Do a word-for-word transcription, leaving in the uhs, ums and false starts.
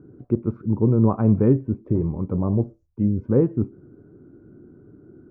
gibt es im Grunde nur ein Weltsystem und man muss dieses Weltsystem